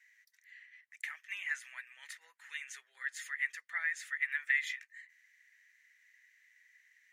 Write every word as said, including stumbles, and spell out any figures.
The company has won multiple Queen's Awards for Enterprise for Innovation.